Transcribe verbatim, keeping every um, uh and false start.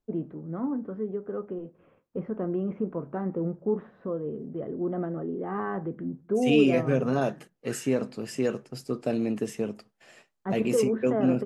espíritu, ¿no? Entonces yo creo que eso también es importante, un curso de, de alguna manualidad, de Sí, es pintura. verdad, es cierto, es cierto, es totalmente cierto. ¿A Hay ti que te siempre gusta, uno